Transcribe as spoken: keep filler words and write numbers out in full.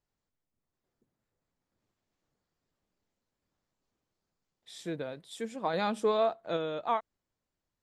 是的，就是好像说，呃，二